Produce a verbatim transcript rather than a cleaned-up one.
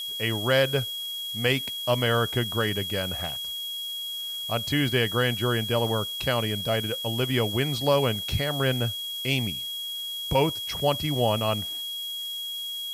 a red Make America Great Again hat. On Tuesday, a grand jury in Delaware County indicted Olivia Winslow and Cameron Amy, both twenty-one, on